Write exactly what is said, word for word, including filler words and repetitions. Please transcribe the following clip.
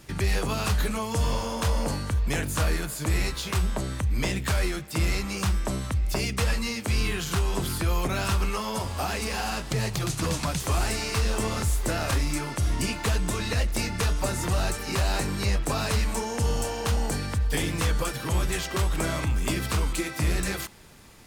Тебе в окно мерцают свечи, мелькают тени, тебя не вижу все равно, а я опять у дома твоего стою, и как гулять тебя позвать я не пойму. Ты не подходишь к окнам, и в трубке телефон.